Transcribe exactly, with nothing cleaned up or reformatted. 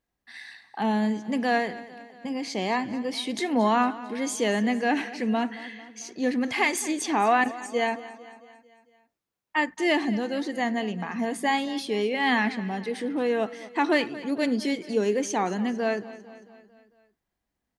呃，那个那个谁啊，那个徐志摩啊，不是写的那个什么有什么叹息桥啊那些。啊，对，很多都是在那里嘛，还有三一学院啊什么，就是会有它会如果你去有一个小的那个